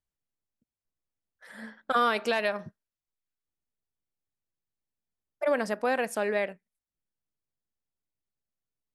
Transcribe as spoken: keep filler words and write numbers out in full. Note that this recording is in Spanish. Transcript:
Ay, claro. Pero bueno, se puede resolver.